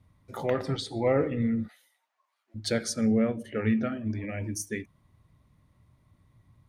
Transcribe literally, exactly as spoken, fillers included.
The headquarters were in Jacksonville, Florida in the United States.